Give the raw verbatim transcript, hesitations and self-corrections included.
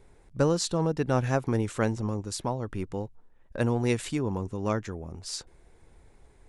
Belostoma did not have many friends among the smaller people, and only a few among the larger ones.